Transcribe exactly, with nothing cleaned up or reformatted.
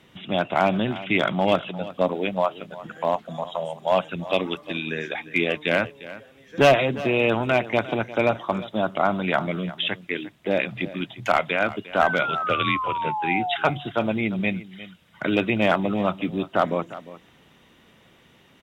سمعت عامل في مواسم الذروة، مواسم النفاق ومواسم ذروة الاحتياجات، زائد هناك ثلاثة آلاف وخمسمائة عامل يعملون بشكل دائم في بيوت التعبئة بالتعبئة والتغليف والتدريج. خمسة وثمانين من الذين يعملون في بيوت التعبئة